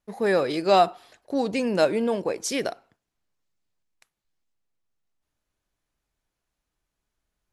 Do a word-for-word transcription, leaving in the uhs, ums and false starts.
会有一个固定的运动轨迹的。